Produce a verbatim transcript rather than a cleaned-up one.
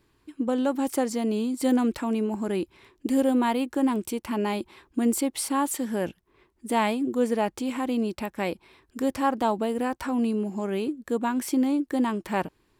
वल्लभाचार्यनि जोनोम थावनि महरै धोरोमारि गोनांथि थानाय मोनसे फिसा सोहोर, जाय गुजराती हारिनि थाखाय गोथार दावबायग्रा थावनि महरै गोबांसिनै गोनांथार।